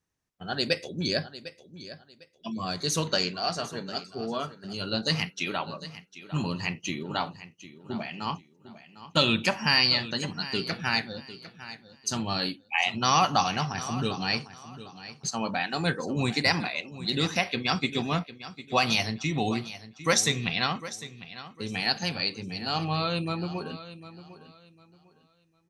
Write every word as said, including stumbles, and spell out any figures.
mà nó đi bet ủng gì á, nó đi bet ủng gì á, xong rồi cái số tiền đó sau khi mà nó thua á, hình như là lên tới hàng triệu đồng, tới hàng triệu đồng, nó mượn hàng triệu đồng, hàng triệu của bạn nó, từ cấp hai nha, tao nhớ mà nó từ cấp hai thôi, từ cấp hai thôi, xong rồi bạn nó đòi nó hoài không được mày, xong rồi bạn nó mới rủ nguyên cái đám bạn, với đứa khác trong nhóm chơi chung á, qua nhà thằng Chí Bùi, pressing mẹ nó, thì mẹ nó thấy vậy thì mẹ nó mới mới mới mới